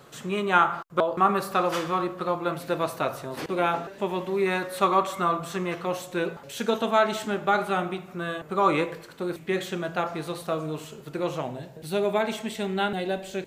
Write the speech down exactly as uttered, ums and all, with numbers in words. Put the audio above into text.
bo mamy w Stalowej Woli problem z dewastacją, która powoduje coroczne olbrzymie koszty. Przygotowaliśmy bardzo ambitny projekt, który w pierwszym etapie został już wdrożony. Wzorowaliśmy się na najlepszych